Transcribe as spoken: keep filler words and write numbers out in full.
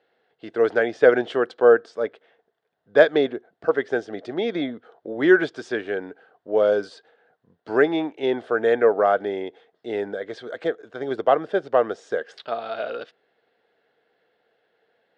He throws ninety-seven in short spurts. Like, that made perfect sense to me. To me, the weirdest decision was bringing in Fernando Rodney in, I guess, I can't, I think it was the bottom of the fifth, the bottom of the sixth. Uh,